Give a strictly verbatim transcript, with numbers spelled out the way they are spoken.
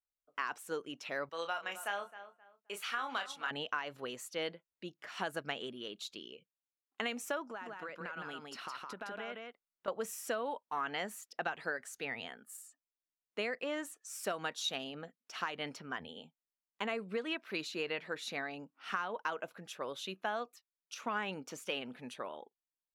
absolutely terrible about myself is how much money I've wasted because of my A D H D. And I'm so glad, glad Britt not, not only talked, talked about, about it, it, but was so honest about her experience. There is so much shame tied into money. And I really appreciated her sharing how out of control she felt trying to stay in control.